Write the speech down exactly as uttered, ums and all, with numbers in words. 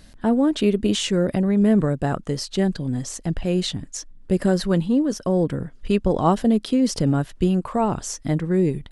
I want you to be sure and remember about this gentleness and patience, because when he was older, people often accused him of being cross and rude.